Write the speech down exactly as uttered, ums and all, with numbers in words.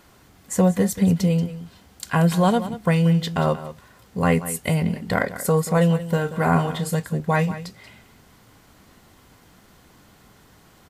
So with this painting, uh, there's a lot of range of lights and darks. So starting with the ground, which is like a white,